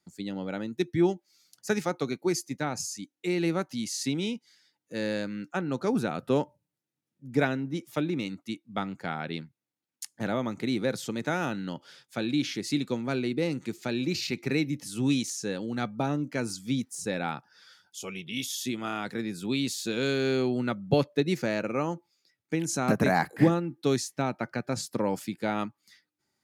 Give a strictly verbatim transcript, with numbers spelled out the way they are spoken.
finiamo veramente più. Sta di fatto che questi tassi elevatissimi ehm, hanno causato grandi fallimenti bancari. Eravamo anche lì, verso metà anno, fallisce Silicon Valley Bank, fallisce Credit Suisse, una banca svizzera, solidissima Credit Suisse, eh, una botte di ferro. Pensate quanto è stata catastrofica